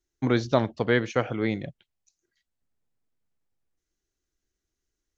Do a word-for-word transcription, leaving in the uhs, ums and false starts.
عمره يزيد عن الطبيعي بشوية حلوين يعني.